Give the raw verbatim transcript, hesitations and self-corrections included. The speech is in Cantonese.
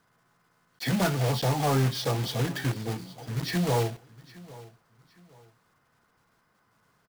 請問我想去上水屯門孔超路